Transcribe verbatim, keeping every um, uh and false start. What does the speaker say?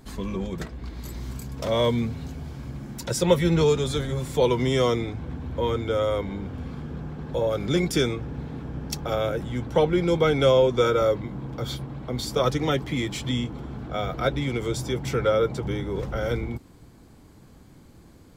full load. Um, as some of you know, those of you who follow me on on um, on LinkedIn, uh, you probably know by now that um, I'm starting my PhD uh, at the University of Trinidad and Tobago, and